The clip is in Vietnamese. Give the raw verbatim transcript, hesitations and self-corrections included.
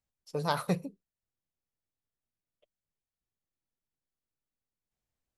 Sao sao?